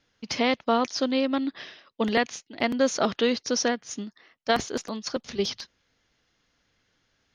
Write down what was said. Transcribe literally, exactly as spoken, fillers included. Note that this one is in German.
wahrzunehmen und letzten Endes auch durchzusetzen, das ist unsere Pflicht.